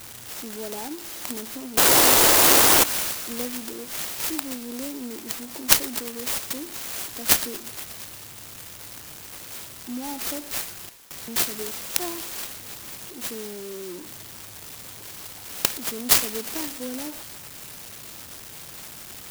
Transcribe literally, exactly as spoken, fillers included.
Voilà, maintenant vous pouvez la vidéo si vous voulez, mais je vous conseille de rester parce que moi en fait je ne savais pas je, je ne savais pas voilà